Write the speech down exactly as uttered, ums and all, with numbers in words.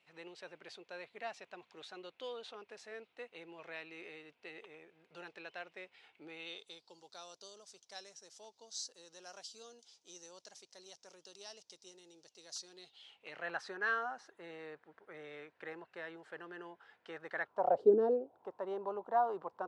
denuncias de presunta desgracia. Estamos cruzando todos esos antecedentes. Hemos eh, eh, durante la tarde me he convocado a todos los fiscales de focos eh, de la región y de otras fiscalías territoriales que tienen investigaciones eh, relacionadas. Eh, eh, creemos que hay un fenómeno que es de carácter regional que estaría involucrado y por tanto